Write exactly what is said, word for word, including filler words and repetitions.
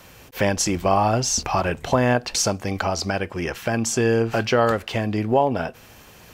fancy vase, potted plant, something cosmetically offensive, a jar of candied walnut.